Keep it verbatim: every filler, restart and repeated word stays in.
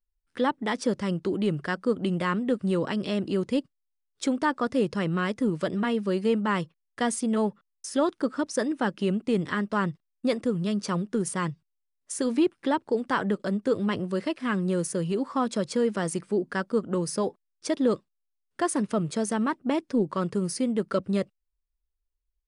Club đã trở thành tụ điểm cá cược đình đám được nhiều anh em yêu thích. Chúng ta có thể thoải mái thử vận may với game bài, casino, slot cực hấp dẫn và kiếm tiền an toàn, nhận thưởng nhanh chóng từ sàn. Sự vê i pê Club cũng tạo được ấn tượng mạnh với khách hàng nhờ sở hữu kho trò chơi và dịch vụ cá cược đồ sộ, chất lượng. Các sản phẩm cho ra mắt bet thủ còn thường xuyên được cập nhật.